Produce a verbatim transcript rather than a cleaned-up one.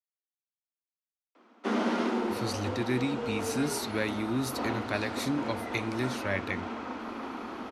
His literary pieces were used in a collection of English writing.